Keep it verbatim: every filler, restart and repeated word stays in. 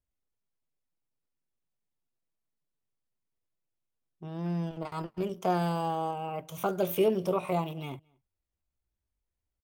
امم يعني انت تفضل في يوم تروح يعني هناك؟